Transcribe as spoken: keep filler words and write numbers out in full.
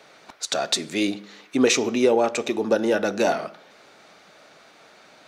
Star T V imeshuhudia watu wakigombania dagaa